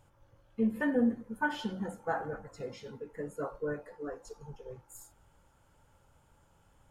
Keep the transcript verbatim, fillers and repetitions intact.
In Finland, the profession has a bad reputation because of work-related injuries.